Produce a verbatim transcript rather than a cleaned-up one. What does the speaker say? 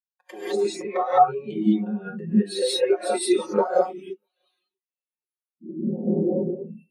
di delle classificazioni.